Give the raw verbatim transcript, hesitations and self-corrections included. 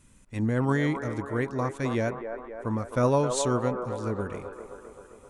In memory of the great Lafayette, from a fellow servant of liberty.